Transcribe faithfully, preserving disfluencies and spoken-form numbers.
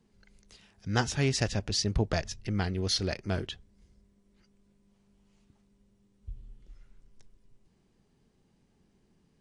And that's how you set up a simple bet in manual select mode.